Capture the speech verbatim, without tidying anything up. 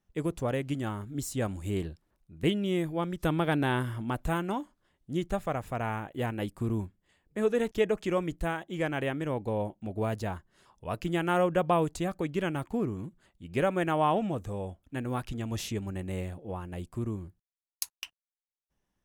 igutware nginya Museum Hill. Thĩinĩ wa mita magana matano nyita barabara ya Naikuru. Mĩhũthĩre kĩndũ kilomita igana rĩa mĩrongo mũgwanja. Wakinya na roundabout ya kũingĩra Nakuru, ingĩra mwena wa ũmotho na nĩ wakinya mũciĩ mũnene wa Naikuru.